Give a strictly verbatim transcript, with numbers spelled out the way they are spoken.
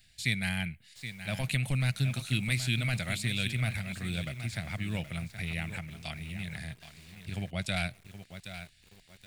เสียนานแล้วก็เข้มข้นมากขึ้นก็คือไม่ซื้อน้ำมันจากรัสเซียเลยที่มาทางเรือแบบที่สหภาพยุโรปกำลังพยายามทำอยู่ตอนนี้เนี่ยนะฮะที่เขาบอกว่าจะ